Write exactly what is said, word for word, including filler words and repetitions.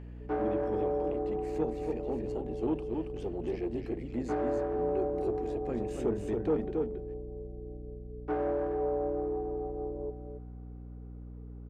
ou des programmes politiques fort différents les uns des autres. Nous avons déjà dit que l'Église ne proposait pas une seule méthode.